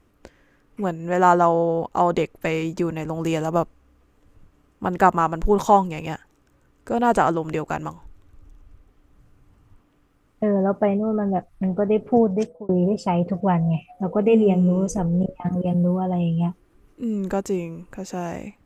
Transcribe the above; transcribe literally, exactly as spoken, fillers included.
เหมือนเวลาเราเอาเด็กไปอยู่ในโรงเรียนแล้วแบบมันกลับมามันพูดคล่องอย่างเงี้ยก็น่าจะอารมณ์เดียวกันมั้งเออแล้วไปนู่นมันแบบมันก็ได้พูดได้คุยได้ใช้ทุกวันไงเราก็ได้อืเรียนรู้มสำเนียงเรียนรู้อะไรอย่างเงี้ยอืมก็จริงก็ใช่